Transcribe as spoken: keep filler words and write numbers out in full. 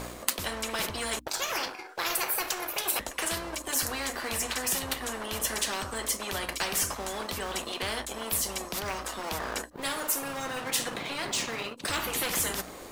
and might be like, Caroline, why is that stuck in the freezer? Because I'm this weird crazy person who needs her chocolate to be like ice cold to be able to eat it. It needs to be rock hard. Now let's move on over to the pantry. Coffee fixin'.